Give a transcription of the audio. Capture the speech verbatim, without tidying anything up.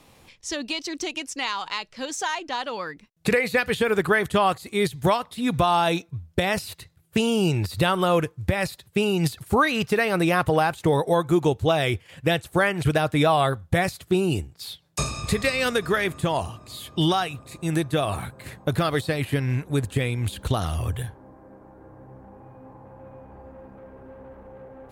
So get your tickets now at cosi dot org. Today's episode of The Grave Talks is brought to you by Best Fiends. Download Best Fiends free today on the Apple App Store or Google Play. That's friends without the R, Best Fiends. Today on The Grave Talks, Light in the Dark, a conversation with James Cloud.